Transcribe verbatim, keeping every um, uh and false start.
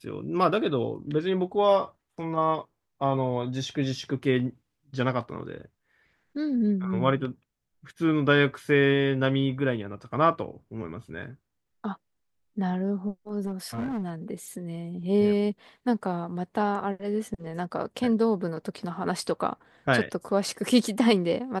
すよ。まあ、だけど、別に僕は、そんな、あの、自粛自粛系じゃなかったので、うんうんうん。あの割と普通の大学生並みぐらいにはなったかなと思いますね。あ、なるほど。そはい。うなんですね。ね。へえ。なんか、また、あれですね。なんか、はい。剣道部の時の話とか、はい。ちょっと詳しく聞きたいんで、ま